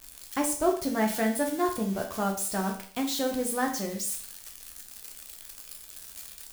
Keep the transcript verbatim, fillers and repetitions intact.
I spoke to my friends of nothing but Klopstock, and showed his letters.